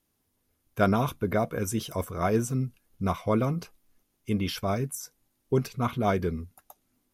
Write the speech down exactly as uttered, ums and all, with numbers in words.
Danach begab er sich auf Reisen nach Holland, in die Schweiz und nach Leiden.